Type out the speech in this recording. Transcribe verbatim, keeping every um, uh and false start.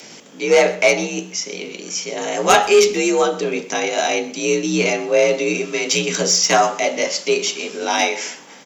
Do you have any savings? Yeah. At what age do you want to retire ideally, and where do you imagine yourself at that stage in life?